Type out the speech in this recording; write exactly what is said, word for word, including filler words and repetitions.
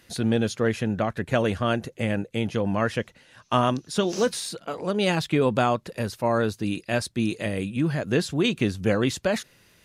Administration, Doctor Kelly Hunt and Angel Marshak. Um, so let's uh, let me ask you about as far as the S B A. You have this week is very special.